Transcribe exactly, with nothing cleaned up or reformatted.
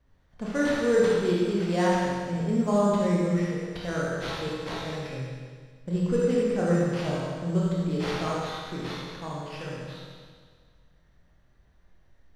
The first word to be ecclesiastic, an involuntary motion of terror escaped the stranger, but he quickly recovered himself and looked to be a Scots priest with calm assurance.